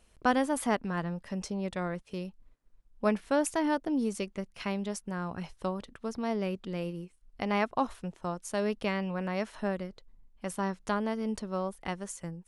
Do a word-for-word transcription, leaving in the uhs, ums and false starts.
But as I said, madam, continued Dorothy, when first I heard the music that came just now, I thought it was my late lady, and I have often thought so again when I have heard it, as I have done at intervals ever since.